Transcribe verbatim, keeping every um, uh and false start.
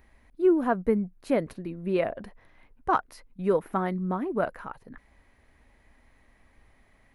You have been gently reared, but you'll find my work hard enough.